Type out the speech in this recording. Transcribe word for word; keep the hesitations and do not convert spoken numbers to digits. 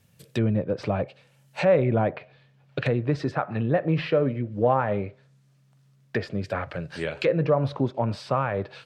doing it that's like, hey, like, okay, this is happening. Let me show you why this needs to happen. Yeah. Getting the drama schools on side